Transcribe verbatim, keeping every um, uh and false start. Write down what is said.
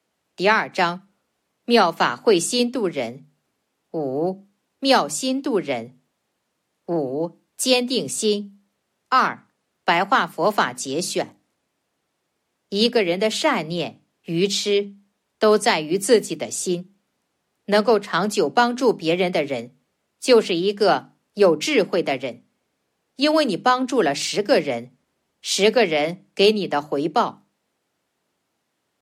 第二章，妙法会心度人。五、妙心度人。五、坚定心。二、白话佛法节选。一个人的善念、愚痴，都在于自己的心。能够长久帮助别人的人，就是一个有智慧的人。因为你帮助了十个人，十个人给你的回报。